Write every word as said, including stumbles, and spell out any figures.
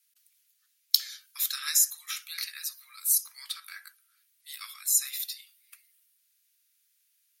Auf der High School spielte er sowohl als Quarterback wie auch als Safety.